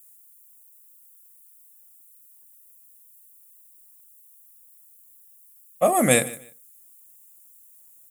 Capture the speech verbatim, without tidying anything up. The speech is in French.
Ah ouais, mais